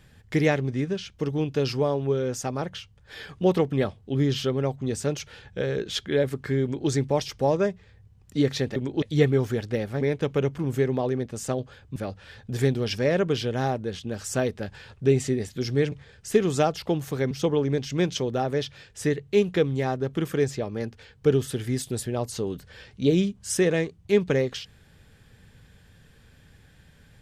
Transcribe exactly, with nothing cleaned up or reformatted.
Criar medidas? Pergunta João uh, Sá Marques. Uma outra opinião. Luís Manuel Cunha Santos uh, escreve que os impostos podem, e acrescenta, e a meu ver devem, para promover uma alimentação saudável, devendo as verbas geradas na receita da incidência dos mesmos ser usados como ferramentas sobre alimentos menos saudáveis, ser encaminhada preferencialmente para o Serviço Nacional de Saúde e aí serem empregues